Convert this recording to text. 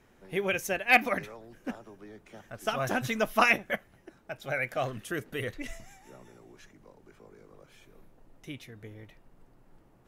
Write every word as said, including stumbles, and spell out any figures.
He would have said, Edward! Stop why... touching the fire! That's why they call him Truth Beard. Drowned in a whiskey bottle before he ever left show. Teacher Beard.